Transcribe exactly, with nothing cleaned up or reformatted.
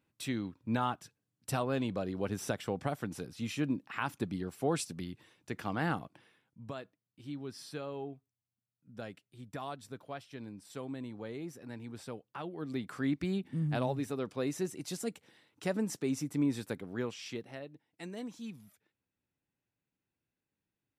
to not tell anybody what his sexual preference is. You shouldn't have to be or forced to be to come out. But he was so, like, he dodged the question in so many ways, and then he was so outwardly creepy mm-hmm. at all these other places. It's just like Kevin Spacey to me is just like a real shithead. And then he